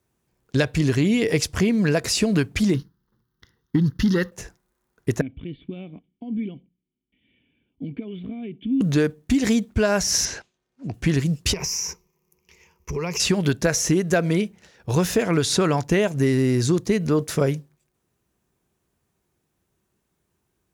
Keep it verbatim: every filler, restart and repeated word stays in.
La pilerie exprime l'action de piler. Une pilette est un pressoir ambulant. On causera et tout de pilerie de place ou pilerie de pièce pour l'action de tasser, damer, refaire le sol en terre des ôtés de l'autre feuille.